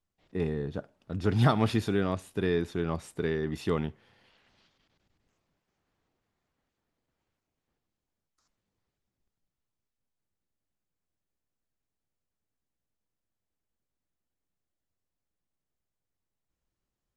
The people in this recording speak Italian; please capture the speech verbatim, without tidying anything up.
E, cioè, aggiorniamoci sulle nostre, sulle nostre visioni.